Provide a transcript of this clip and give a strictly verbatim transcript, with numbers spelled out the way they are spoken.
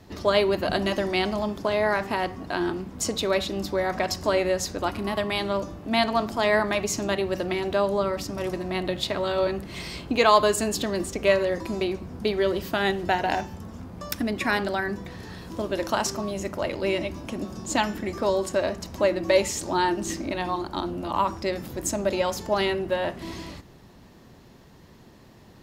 play with another mandolin player. I've had um, situations where I've got to play this with like another mandol mandolin player, maybe somebody with a mandola or somebody with a mandocello, and you get all those instruments together. It can be, be really fun, but uh, I've been trying to learn a little bit of classical music lately, and it can sound pretty cool to, to play the bass lines, you know, on, on the octave with somebody else playing the